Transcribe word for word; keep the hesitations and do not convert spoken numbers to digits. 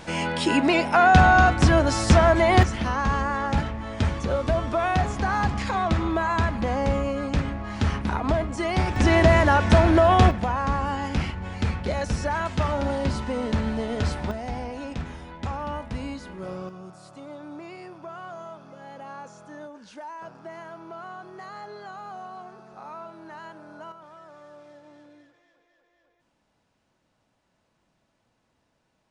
Keep me up till the sun is high, till the birds start calling my name. I'm addicted and I don't know why. Guess I've always been this way. All these roads steer me wrong, but I still drive them all night long, all night long.